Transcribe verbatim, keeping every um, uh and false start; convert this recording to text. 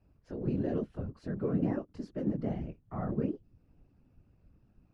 So we little folks are going out to spend the day, are we?